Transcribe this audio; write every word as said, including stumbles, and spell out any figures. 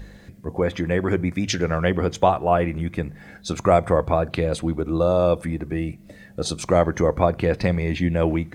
request your neighborhood be featured in our neighborhood spotlight, and you can subscribe to our podcast. We would love for you to be a subscriber to our podcast. Tammy, as you know, we